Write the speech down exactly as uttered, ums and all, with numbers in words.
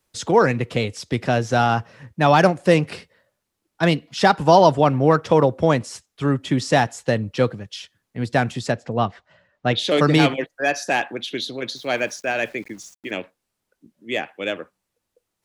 score indicates, because uh, now I don't think, I mean, Shapovalov won more total points through two sets than Djokovic. He was down two sets to love. Like so for me, that stat, which which which is why that stat I think is, you know, yeah, whatever.